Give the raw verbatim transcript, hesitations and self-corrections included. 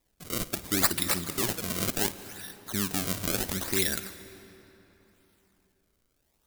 führte diesen Bericht am Mittwoch in diesen Heft empfehlen.